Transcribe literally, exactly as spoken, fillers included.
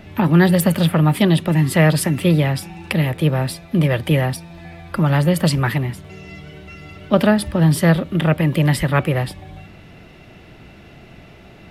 Algunas de estas transformaciones pueden ser sencillas, creativas, divertidas, como las de estas imágenes. Otras pueden ser repentinas y rápidas.